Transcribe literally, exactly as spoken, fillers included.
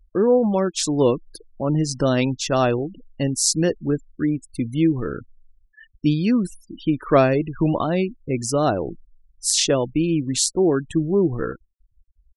Earl March looked on his dying child, and smit with grief to view her. The youth, he cried, whom I exiled, shall be restored to woo her.